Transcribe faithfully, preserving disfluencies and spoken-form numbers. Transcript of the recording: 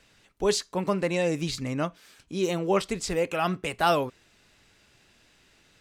pues con contenido de Disney, ¿no? Y en Wall Street se ve que lo han petado.